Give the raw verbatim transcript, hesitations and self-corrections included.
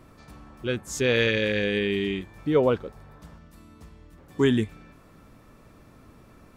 Let's say Theo Walcott. Willie.